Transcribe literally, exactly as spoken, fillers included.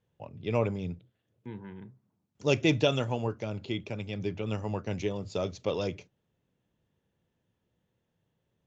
one. You know what I mean? Mm-hmm. Like, they've done their homework on Cade Cunningham. They've done their homework on Jalen Suggs. But, like,